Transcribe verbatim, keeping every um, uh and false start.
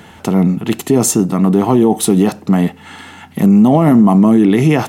den riktiga sidan. Och det har ju också gett mig enorma möjligheter